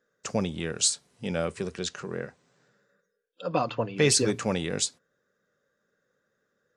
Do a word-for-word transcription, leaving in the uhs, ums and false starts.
twenty years, you know, if you look at his career. About twenty years. Basically yeah. twenty years.